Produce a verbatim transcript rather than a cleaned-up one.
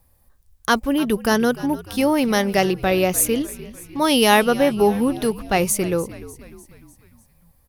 আপুনি দোকানত মোক কিয় ইমান গালি পাৰি আছিল? মই ইয়াৰ বাবে বহুত দুখ পাইছিলোঁ।